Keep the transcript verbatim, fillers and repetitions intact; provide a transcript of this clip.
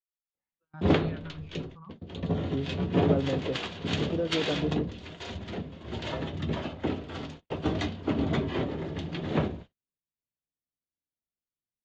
Así es religioso, ¿no? Sí, totalmente. Yo creo que también